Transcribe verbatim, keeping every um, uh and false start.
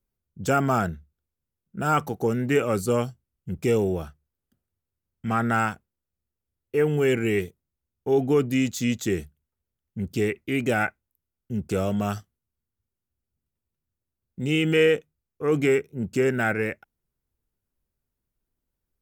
German n'akụkụ ndị ọzọ nke ụwa, mana e nwere ogo dị iche iche nke ịga nke ọma. N'ime oge nke narị